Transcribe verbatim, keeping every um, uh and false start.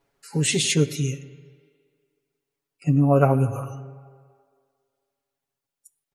कोशिश होती है कि मैं और आगे बढ़ूं।